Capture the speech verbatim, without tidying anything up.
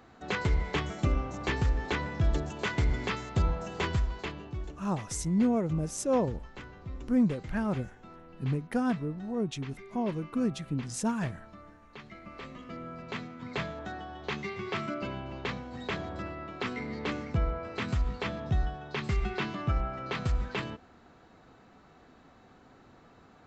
Ah, Señor of my soul, bring that powder, and may God reward you with all the good you can desire.